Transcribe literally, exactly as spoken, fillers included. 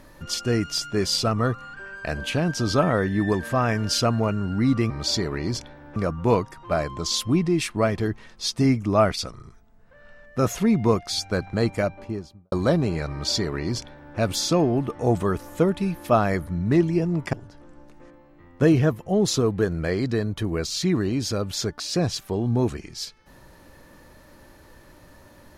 States this summer, and chances are you will find someone reading a series, a book by the Swedish writer Stieg Larsson. The three books that make up his Millennium series have sold over thirty-five million copies. They have also been made into a series of successful movies.